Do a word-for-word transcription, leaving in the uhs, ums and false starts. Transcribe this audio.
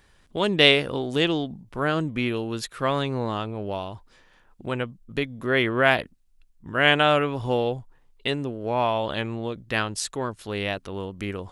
One day, a little brown beetle was crawling along a wall when a big gray rat ran out of a hole in the wall and looked down scornfully at the little beetle.